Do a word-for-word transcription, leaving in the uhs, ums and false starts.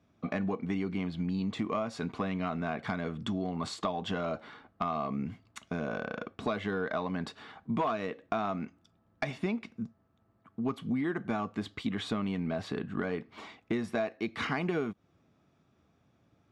and what video games mean to us, and playing on that kind of dual nostalgia um, uh, pleasure element. But um, I think what's weird about this Petersonian message, right, is that it kind of